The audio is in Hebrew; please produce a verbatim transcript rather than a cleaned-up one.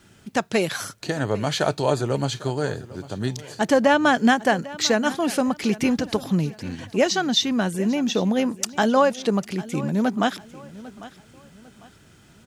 מתהפך. כן, אבל מה שאת רואה זה לא מה שקורה, זה תמיד... אתה יודע מה, נתן, כשאנחנו לפעמים מקליטים את התוכנית, יש אנשים מאזינים שאומרים, אני לא אוהב שאתם מקליטים. אני אומרת, מה...